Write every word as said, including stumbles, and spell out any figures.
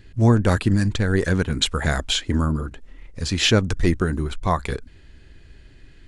"More documentary evidence, perhaps," he murmured, as he shoved the paper into his pocket.